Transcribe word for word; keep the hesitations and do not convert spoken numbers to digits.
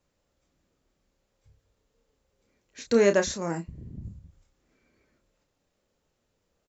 что я дошла